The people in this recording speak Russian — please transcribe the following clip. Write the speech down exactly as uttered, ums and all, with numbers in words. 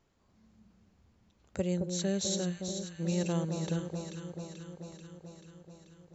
принцесса миранда